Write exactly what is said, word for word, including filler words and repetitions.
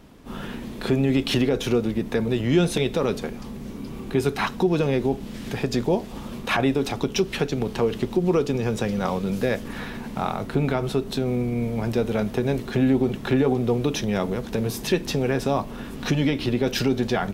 근육의 길이가 줄어들기 때문에 유연성이 떨어져요. 그래서 다 구부정해지고 다리도 자꾸 쭉 펴지 못하고 이렇게 구부러지는 현상이 나오는데 아, 근감소증 환자들한테는 근력, 근력 운동도 중요하고요. 그다음에 스트레칭을 해서 근육의 길이가 줄어들지 않게